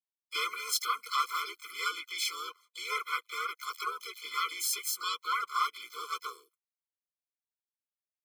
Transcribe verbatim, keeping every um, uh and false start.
તેમણે સ્ટન્ટ આધારિત reality show પિયર ફેક્ટર ખતરો કે ખિલાડી સિક્સમાં પણ ભાગ લીધો હતો.